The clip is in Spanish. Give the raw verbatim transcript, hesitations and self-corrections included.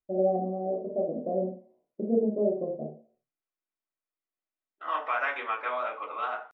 ¿Verdad? No me había puesto a pensar en ese tipo de cosas. No, pará que me acabo de acordar.